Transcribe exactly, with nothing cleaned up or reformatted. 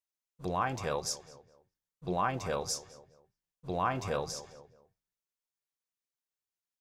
Blind Hills, Blind Hills, Blind Hills.